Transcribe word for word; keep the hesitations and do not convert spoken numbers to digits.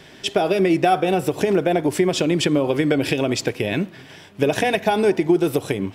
יש פערי מידע בין הזוכים לבין הגופים השונים שמעורבים במחיר למשתכן, ולכן הקמנו את איגוד הזוכים.